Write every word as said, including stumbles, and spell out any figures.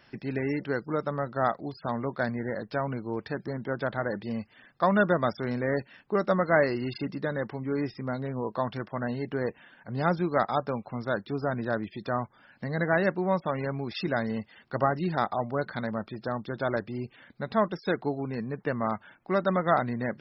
။ပြေလည်ရေးအတွက် ကုလသမဂ္ဂဦးဆောင်လုပ်ကိုင်နေတဲ့အကြောင်းတွေကို ထည့်သွင်းပြောကြားထားတဲ့အပြင် ကောင်းတဲ့ဘက်မှာဆိုရင်လည်း ကုလသမဂ္ဂရဲ့ ရေရှည်တည်တံ့တဲ့ဖွံ့ဖြိုးရေးစီမံကိန်းကို အကောင်အထည်ဖော်နိုင်ရေးအတွက် အများစုက အားသွန်ခွန်စိုက် ကြိုးစားနေကြပြီဖြစ်ကြောင်း၊ နိုင်ငံတကာရဲ့ ပူးပေါင်းဆောင်ရွက်မှုရှိလာရင် ကမ္ဘာကြီးဟာ အောင်ပွဲခံနိုင်မှာဖြစ်ကြောင်း ပြောကြားလိုက်ပြီး ၂၀၁၉ ခုနှစ် နှစ်သစ်မှာ ကုလသမဂ္ဂအနေနဲ့